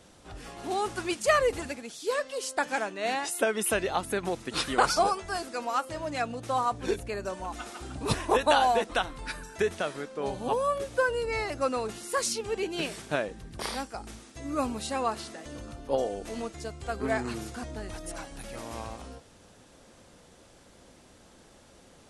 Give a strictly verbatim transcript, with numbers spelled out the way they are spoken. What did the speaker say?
ほんと道歩いてるだけで日焼けしたからね。久々に汗もって聞きました本当ですか。もう汗もには無糖ハップですけれども出た出た出た無糖ハップ。本当にね、この久しぶりに、はい、なんかうわもうシャワーしたいとか思っちゃったぐらい暑かったですね。暑かった今日は。